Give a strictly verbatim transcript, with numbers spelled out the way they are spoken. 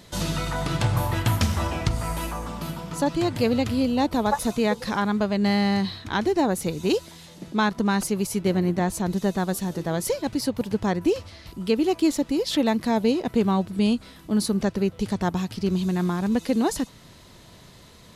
සතියක් ගෙවිලා ගිහිල්ලා තවත් සතියක් ආරම්භ වෙන අද දවසේදී මාර්තු මාසයේ විසි දෙවැනිදා සඳුදා දවස් අද දවසේ අපි සුපුරුදු පරිදි ගෙවිලා ගිය සතියේ ශ්‍රී ලංකාවේ අපේ මව්භූමියේ උණුසුම් තත්ත්වෙtti කතා බහ කිරීම එහෙමනම් ආරම්භ කරනවා.